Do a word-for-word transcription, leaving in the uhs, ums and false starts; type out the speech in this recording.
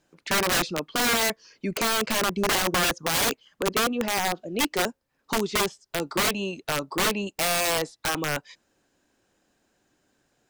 generational player. You can kind of do that with, right? But then you have Anika, who's just a gritty, a gritty ass. I'm a